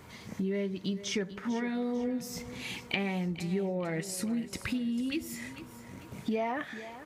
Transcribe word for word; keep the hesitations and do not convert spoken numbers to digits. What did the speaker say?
You ready to eat your prunes and your sweet peas? Yeah?